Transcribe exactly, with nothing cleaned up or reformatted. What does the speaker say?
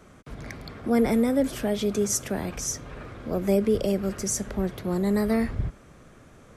When another tragedy strikes, will they be able to support one another?